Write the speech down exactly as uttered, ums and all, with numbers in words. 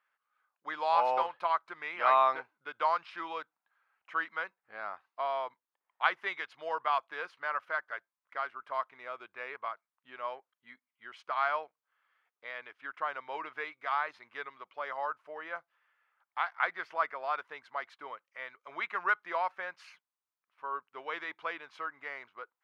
We lost Old, Don't Talk to Me. Young. I, the, the Don Shula treatment. Yeah. Um, I think it's more about this. Matter of fact, I guys were talking the other day about, you know, you your style, and if you're trying to motivate guys and get them to play hard for you, I, I just like a lot of things Mike's doing. And, and we can rip the offense for the way they played in certain games, but